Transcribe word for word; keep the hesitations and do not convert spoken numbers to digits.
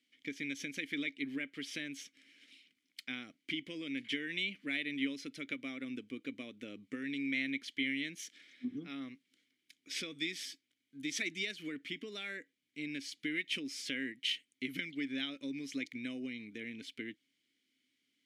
because in a sense, I feel like it represents uh, people on a journey, right? And you also talk about on the book about the Burning Man experience. Mm-hmm. Um, so these these ideas where people are in a spiritual search, even without almost like knowing they're in a spirit.